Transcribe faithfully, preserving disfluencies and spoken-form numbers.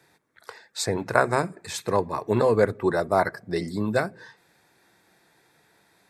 Centrada es troba una obertura d'arc de llinda.